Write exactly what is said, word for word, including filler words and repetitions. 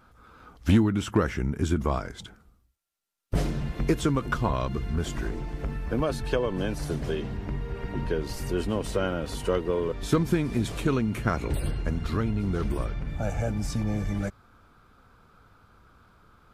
Viewer discretion is advised. It's a macabre mystery. They must kill him instantly, because there's no sign of struggle. Something is killing cattle and draining their blood. I hadn't seen anything like